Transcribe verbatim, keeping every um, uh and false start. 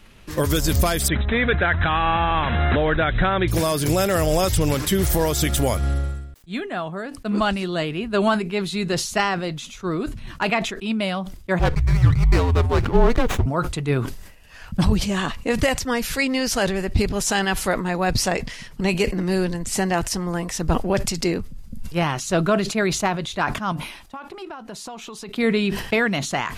Or visit five sixtiva dot com. Lower dot com, equal housing lender, M L S one one two four zero six one. You know her, the money lady, the one that gives you the savage truth. I got your email. You're happy to your email, and I'm like, oh, I got some work to do. Oh, yeah. If that's my free newsletter that people sign up for at my website when I get in the mood and send out some links about what to do. Yeah, so go to terry savage dot com. Talk to me about the Social Security Fairness Act.